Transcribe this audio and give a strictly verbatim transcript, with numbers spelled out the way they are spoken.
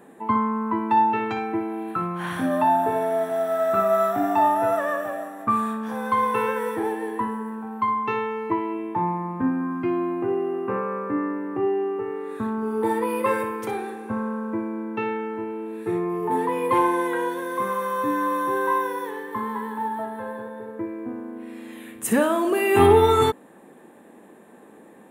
Tell me all